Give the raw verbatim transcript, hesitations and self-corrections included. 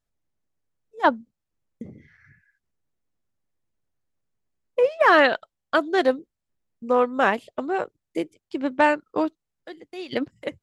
Ya, yani anlarım, normal ama dediğim gibi ben o öyle değilim.